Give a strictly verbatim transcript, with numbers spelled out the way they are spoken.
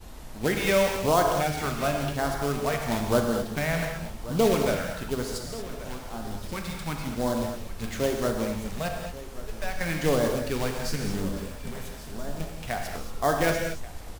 Radio broadcaster Len Casper, lifelong Red Wings fan. No one better to give us a support on the twenty twenty-one Detroit Red Wings. Let sit back and enjoy. I think you'll like this interview with Len Casper. Our guest